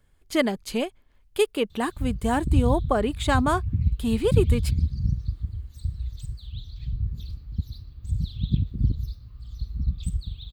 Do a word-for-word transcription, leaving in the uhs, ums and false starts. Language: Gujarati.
જનક છે કે કેટલાક વિદ્યાર્થીઓ પરીક્ષામાં કેવી રીતે છે.